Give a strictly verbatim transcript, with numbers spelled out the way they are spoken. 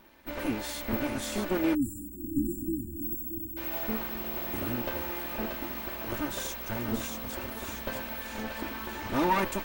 Is een pseudonym. What a strange speech. Now I took